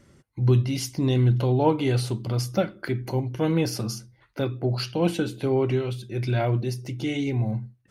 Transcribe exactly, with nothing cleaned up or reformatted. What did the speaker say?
Budistinė mitologija suprasta kaip kompromisas tarp aukštosios teorijos ir liaudies tikėjimų.